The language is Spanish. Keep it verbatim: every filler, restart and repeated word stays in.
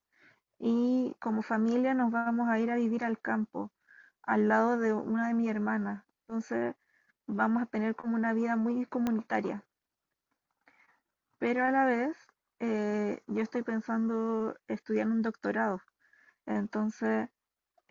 y como familia nos vamos a ir a vivir al campo, al lado de una de mis hermanas. Entonces vamos a tener como una vida muy comunitaria. Pero a la vez eh, yo estoy pensando estudiar un doctorado. Entonces